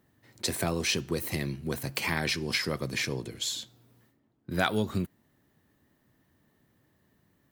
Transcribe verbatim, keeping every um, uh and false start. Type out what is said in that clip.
to fellowship with him with a casual shrug of the shoulders. That will conclude